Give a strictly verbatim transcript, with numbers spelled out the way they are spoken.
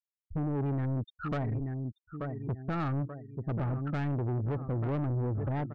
ten eighty-nine's Crash. The song is about trying to resist a woman who is bad